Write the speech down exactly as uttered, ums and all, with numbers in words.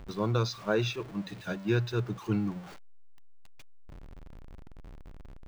besonders reiche und detaillierte Begründungen.